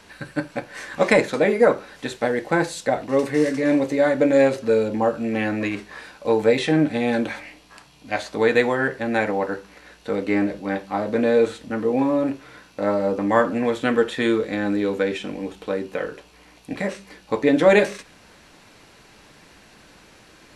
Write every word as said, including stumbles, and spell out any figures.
Okay, so there you go. Just by request, Scott Grove here again with the Ibanez, the Martin, and the Ovation, and that's the way they were in that order. So again, it went Ibanez number one, uh, the Martin was number two, and the Ovation was played third. Okay, hope you enjoyed it.